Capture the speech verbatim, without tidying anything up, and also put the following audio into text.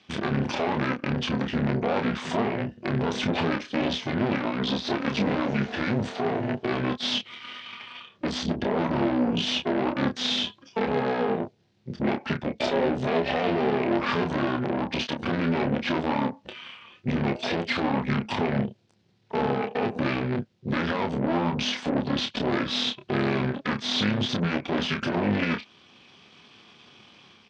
incarnate into the human body from, and that's why it feels familiar, because it's like it's where we came from, and it's it's the Bardos, or it's uh, what people call Valhalla, or heaven, or just depending on whichever, you know, culture you come uh, up in, they have words for this place, and it seems to be a place you can only